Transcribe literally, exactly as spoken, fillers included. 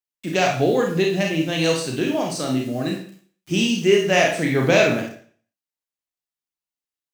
You got bored and didn't have anything else to do on Sunday morning. He did that for your betterment.